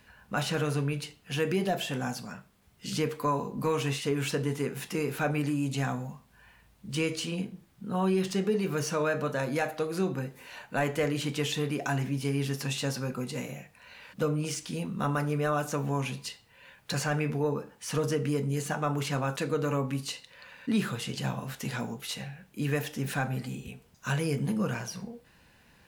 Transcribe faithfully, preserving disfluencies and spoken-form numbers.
Ma się rozumieć, że bieda przylazła. Zdziebko gorzej się już wtedy ty, w tej familii działo. Dzieci, no jeszcze byli wesołe, bo da, jak to gzuby. Lajteli się cieszyli, ale widzieli, że coś się złego dzieje. Do miski mama nie miała co włożyć. Czasami było srodze biednie, sama musiała czego dorobić. Licho się działo w tej chałupcie i we w tej familii. Ale jednego razu